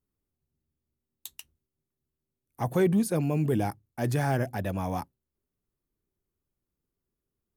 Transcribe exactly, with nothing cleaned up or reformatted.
Akwai Dutsen Mambila a Jihar Adamawa.